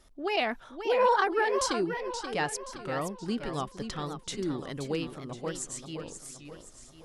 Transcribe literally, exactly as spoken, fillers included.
Where? Where will I run to? Run to? gasped the girl, leaping off the tongue to and away from the horse's heels.